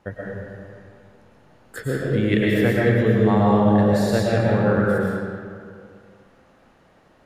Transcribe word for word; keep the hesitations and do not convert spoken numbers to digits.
could be effectively modeled in a second order